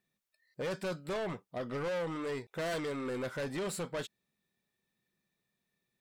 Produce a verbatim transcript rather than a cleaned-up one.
Этот дом, огромный, каменный, находился почти